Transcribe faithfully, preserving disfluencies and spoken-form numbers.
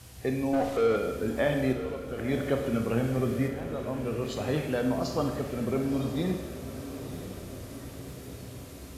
انه الاهلي تغيير كابتن ابراهيم نور الدين، هذا الامر غير صحيح، لانه اصلا الكابتن ابراهيم نور الدين